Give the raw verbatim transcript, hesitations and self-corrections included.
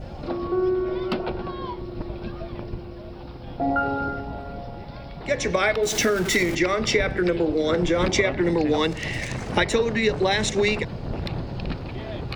Get your Bibles, turn to John chapter number one. John chapter number one. I told you last week